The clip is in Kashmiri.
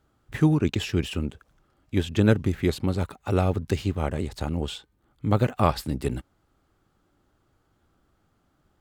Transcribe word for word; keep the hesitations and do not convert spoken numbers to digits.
پھیوٗر ٲکِس شُرۍ سُند، یُس ڈنر بفیٚیس منز اکھ علاوٕ دہی وادہ یژھان اوس، مگر آس نہٕ دِنہٕ۔